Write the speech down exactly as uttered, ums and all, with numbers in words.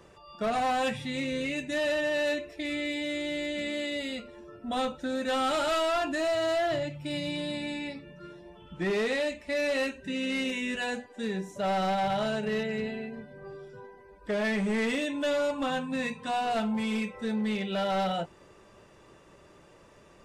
काशी देखी मथुरा देखी देखे तीरथ सारे कहीं न मन का मीत मिला।